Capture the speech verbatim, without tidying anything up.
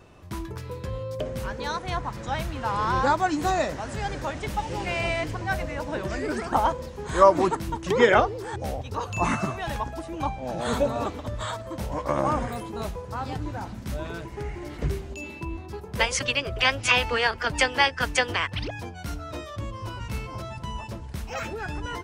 안녕하세요, 박주아입니다. 야, 빨리 인사해. 만수현이 벌집 방송에 참여하게 되어서 영광입니다. 야, 뭐 기계야? 어. 이거 수면에 맞고 싶나? 어. 아, 반갑습니다. 아, 반갑습니다. 만숙이는 면 잘 보여. 걱정 마, 걱정 마.